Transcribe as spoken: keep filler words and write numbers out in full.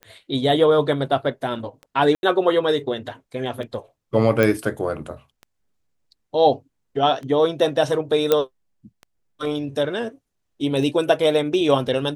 y ya yo veo que me está afectando. Adivina cómo yo me di cuenta que me afectó. ¿Cómo te diste cuenta? Oh, yo, yo intenté hacer un pedido en internet y me di cuenta que el envío anteriormente